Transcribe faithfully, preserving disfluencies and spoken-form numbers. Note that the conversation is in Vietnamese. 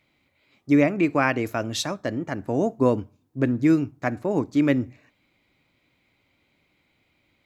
Dự án đi qua địa phận sáu tỉnh, thành phố gồm Bình Dương, Thành phố Hồ Chí Minh,